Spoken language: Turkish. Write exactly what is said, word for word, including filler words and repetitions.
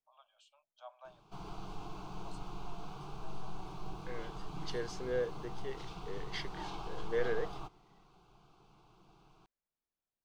Bunu diyorsun camdan yapıyor. Evet, içerisindeki ışık vererek